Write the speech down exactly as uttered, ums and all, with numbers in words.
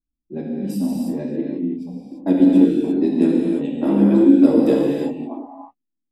La puissance et la technique sont habituellement déterminées par le résultat au dernier moment.